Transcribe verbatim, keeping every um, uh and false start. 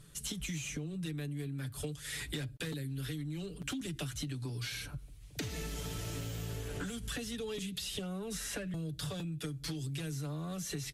Institution d'Emmanuel Macron et appelle à une réunion tous les partis de gauche. Le président égyptien salue Trump pour Gaza, c'est ce